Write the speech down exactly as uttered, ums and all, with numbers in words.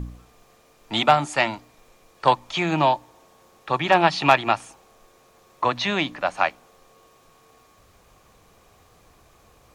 にばん線特急の扉が閉まります。ご注意ください。